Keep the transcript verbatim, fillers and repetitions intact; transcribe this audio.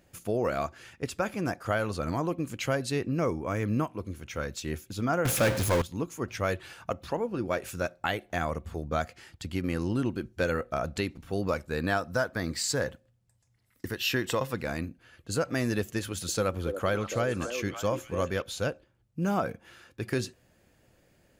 four hour, it's back in that cradle zone. Am I looking for trades here? No, I am not looking for trades here. As a matter of fact, if I was to look for a trade, I'd probably wait for that eight hour to pull back to give me a little bit better, uh, deeper pullback there. Now, that being said, if it shoots off again, does that mean that if this was to set up as a cradle trade and it shoots off, would I be upset? No, because